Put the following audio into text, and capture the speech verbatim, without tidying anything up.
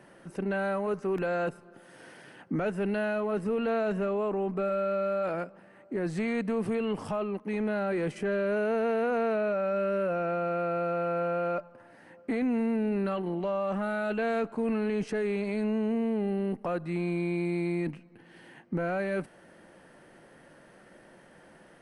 مثنى وثلاث مثنى وثلاث ورباع يزيد في الخلق ما يشاء إن الله على كل شيء قدير. ما يف